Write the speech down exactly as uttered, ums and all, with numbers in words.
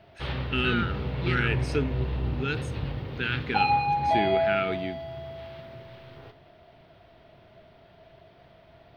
Um, um all right, so let's back up to how you